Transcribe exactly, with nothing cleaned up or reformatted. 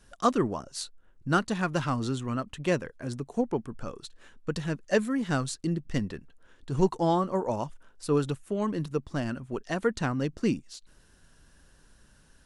Other was, not to have the houses run up together, as the corporal proposed, but to have every house independent, to hook on or off, so as to form into the plan of whatever town they pleased.